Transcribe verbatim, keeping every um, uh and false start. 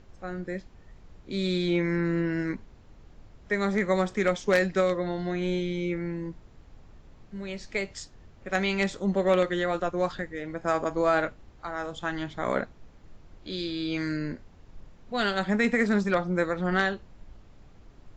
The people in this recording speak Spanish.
bastantes. Y mmm, tengo así como estilo suelto, como muy muy sketch, que también es un poco lo que llevo al tatuaje, que he empezado a tatuar a dos años ahora. Y mmm, bueno, la gente dice que es un estilo bastante personal.